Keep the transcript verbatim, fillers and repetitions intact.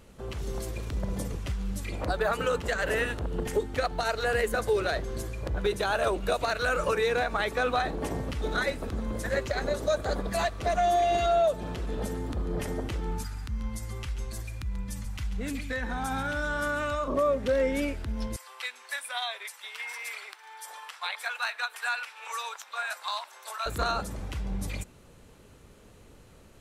अभी हम लोग जा रहे हैं हुक्का पार्लर, ऐसा बोला है। अभी जा रहे हैं हुक्का पार्लर और ये रहा है माइकल भाई। तो गाइस मेरे चैनल को सब्सक्राइब करो। इंतहा हो गई इंतजार की। माइकल भाई का फिलहाल मूड हो चुका है ऑफ थोड़ा सा।